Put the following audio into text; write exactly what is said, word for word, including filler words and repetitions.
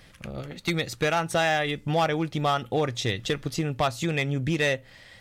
Știi, speranța aia moare ultima în orice, cel puțin în pasiune, în iubire.